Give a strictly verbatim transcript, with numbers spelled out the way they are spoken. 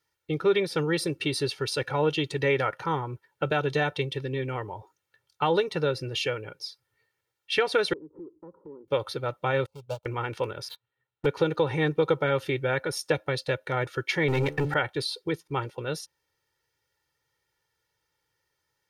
including some recent pieces for psychology today dot com about adapting to the new normal. I'll link to those in the show notes. She also has written two excellent books about biofeedback and mindfulness: The Clinical Handbook of Biofeedback, a step-by-step guide for training and practice with mindfulness,